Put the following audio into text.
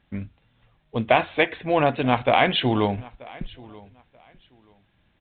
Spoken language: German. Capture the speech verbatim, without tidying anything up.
Und das sechs Monate nach der Einschulung.